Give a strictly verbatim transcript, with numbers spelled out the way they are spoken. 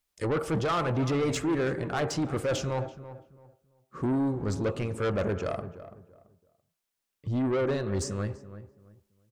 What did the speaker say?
It worked for John, a D J H reader, an I T professional who was looking for a better job. He wrote in recently,